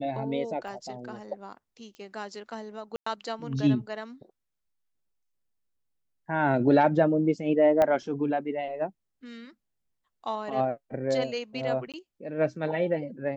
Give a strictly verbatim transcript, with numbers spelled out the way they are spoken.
मैं ओ हमेशा खाता गाजर हूँ का वो। हलवा, ठीक है, गाजर का हलवा, गुलाब जामुन जी। गरम गरम। हाँ, गुलाब जामुन भी सही रहेगा, रसगुल्ला भी रहेगा। हम्म। और और जलेबी अ, रबड़ी। रसमलाई रहे, रहे